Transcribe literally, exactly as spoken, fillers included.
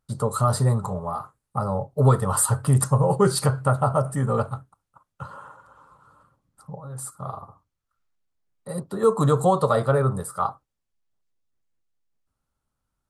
とからしれんこんは、あの、覚えてます。はっきりと美味しかったなっていうのが。そうですか。えっと、よく旅行とか行かれるんですか？